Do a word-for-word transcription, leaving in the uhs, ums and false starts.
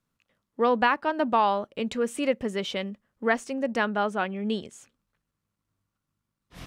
Roll back on the ball into a seated position, resting the dumbbells on your knees.